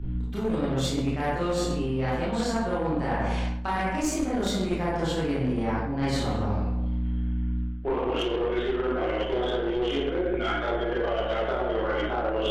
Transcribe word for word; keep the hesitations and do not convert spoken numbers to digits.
turno de los sindicatos y hacíamos esa pregunta: ¿para qué sirven los sindicatos hoy en día, Unai Sordo? Bueno, pues creo que sirven para los que han servido siempre, nada que para tratar de organizar los